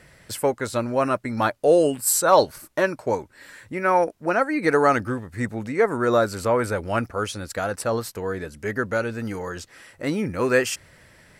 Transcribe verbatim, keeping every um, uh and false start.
focus on one-upping my old self, end quote. You know, whenever you get around a group of people, do you ever realize there's always that one person that's got to tell a story that's bigger, better than yours, and you know that sh-